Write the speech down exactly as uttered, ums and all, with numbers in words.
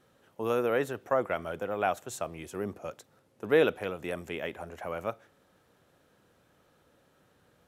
although there is a program mode that allows for some user input. The real appeal of the M V eight hundred, however,